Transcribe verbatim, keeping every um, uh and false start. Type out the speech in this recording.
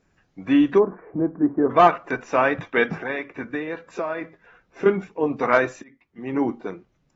Die durchschnittliche Wartezeit beträgt derzeit fünfunddreißig Minuten.